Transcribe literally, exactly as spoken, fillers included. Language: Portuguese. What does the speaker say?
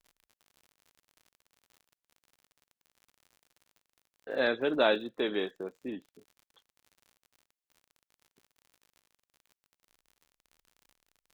É verdade, T V, você assiste?